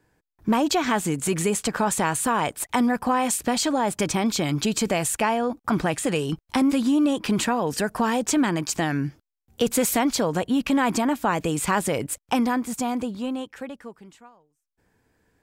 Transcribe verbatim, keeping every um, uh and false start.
Major hazards exist across our sites and require specialised attention due to their scale, complexity, and the unique controls required to manage them. It's essential that you can identify these hazards and understand the unique critical controls.